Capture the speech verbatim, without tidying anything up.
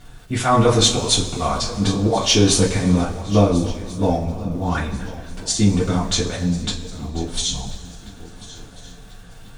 He found other spots of blood, and to the watchers there came a low, long whine that seemed about to end a wolf song.